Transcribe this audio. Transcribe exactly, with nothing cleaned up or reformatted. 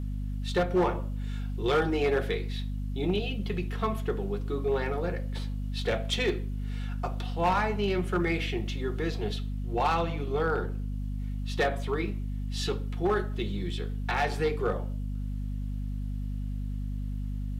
Step one, learn the interface. You need to be comfortable with Google Analytics. Step two, apply the information to your business while you learn. Step three, support the user as they grow.